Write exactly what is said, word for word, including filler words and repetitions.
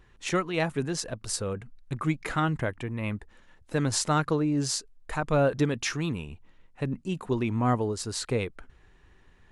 Shortly after this episode, a Greek contractor named Themistocles Kapodimitrini had an equally marvelous escape.